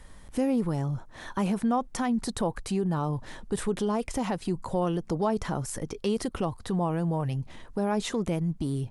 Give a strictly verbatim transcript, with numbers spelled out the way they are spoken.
Very well. I have not time to talk to you now, but would like to have you call at the White House at eight o'clock tomorrow morning, where I shall then be.